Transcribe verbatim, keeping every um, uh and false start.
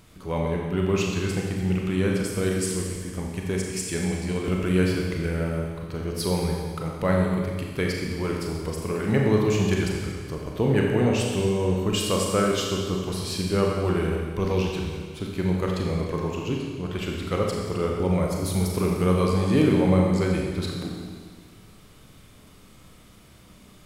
к вам. Мне были больше интересны какие-то мероприятия, строительство каких-то там китайских стен. Мы делали мероприятия для какой-то авиационной компании, какой-то китайский дворец мы построили. Мне было это очень интересно как-то. Потом я понял, что хочется оставить что-то после себя более продолжительное. Все-таки, ну, картина, она продолжит жить, в отличие от декорации, которая ломается. То есть мы строим города за неделю, ломаем их за день. То есть, как бы,